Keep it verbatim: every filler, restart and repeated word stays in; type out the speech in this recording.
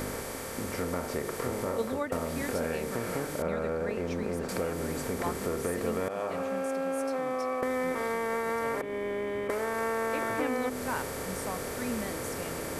dramatic, profound, the Lord appeared to Abraham near the great uh, trees in, in of Mamre, blocking the city with the entrance to his tent. Abraham looked up and saw three men standing in